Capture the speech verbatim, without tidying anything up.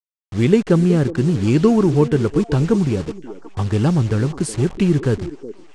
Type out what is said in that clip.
விலை கம்மியா இருக்குன்னு ஏதோ ஒரு ஹோட்டல்ல போய் தங்க முடியாது. அங்கெல்லாம் அந்த அளவுக்கு சேஃப்டி இருக்காது.